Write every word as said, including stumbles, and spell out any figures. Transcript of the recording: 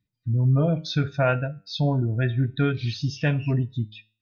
Nos mœurs fades sont le résultat du système politique.